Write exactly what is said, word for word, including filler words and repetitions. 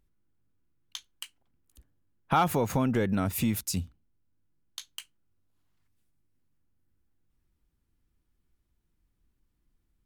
Half of hundred na fifty.